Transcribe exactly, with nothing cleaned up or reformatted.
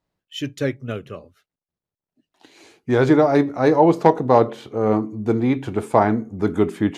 should take note of? Yes, you know, I, I always talk about uh, the need to define the good future.